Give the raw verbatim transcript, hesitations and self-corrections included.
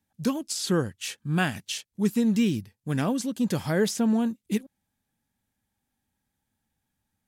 Don't search, match with Indeed. When I was looking to hire someone, it